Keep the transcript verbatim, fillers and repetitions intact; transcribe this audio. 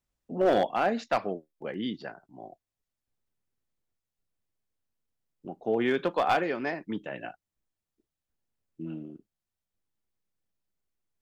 もう愛した方がいいじゃん、もう。もうこういうとこあるよね、みたいな。うん。